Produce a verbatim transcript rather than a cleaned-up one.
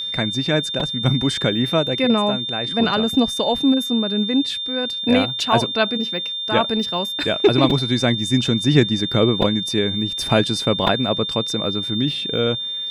Kein Sicherheitsglas wie beim Burj Khalifa, da genau. geht es dann gleich runter. Wenn alles noch so offen ist und man den Wind spürt. Ja. Nee, ciao, also, da bin ich weg. Da ja. bin ich raus. Ja, also man muss natürlich sagen, die sind schon sicher, diese Körbe, wollen jetzt hier nichts Falsches verbreiten, aber trotzdem, also für mich äh,